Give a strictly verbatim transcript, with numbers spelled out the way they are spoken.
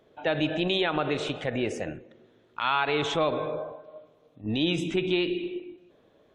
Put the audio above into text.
ইত্যাদি তিনিই আমাদের শিক্ষা দিয়েছেন। আর এসব নিজ থেকে